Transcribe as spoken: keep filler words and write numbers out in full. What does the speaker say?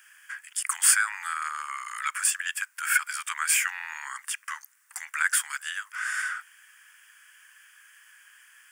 et qui concerne euh, la possibilité de faire des automations un petit peu complexes, on va dire.